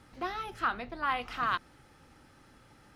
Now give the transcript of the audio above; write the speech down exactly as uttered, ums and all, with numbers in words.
ได้ค่ะไม่เป็นไรค่ะ